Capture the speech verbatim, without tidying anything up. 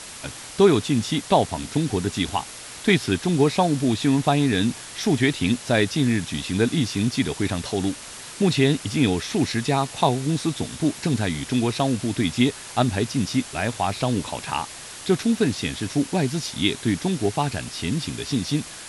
都有近期到访中国的计划。对此，中国商务部新闻发言人束觉廷在近日举行的例行记者会上透露，目前已经有数十家跨国公司总部正在与中国商务部对接，安排近期来华商务考察。这充分显示出外资企业对中国发展前景的信心，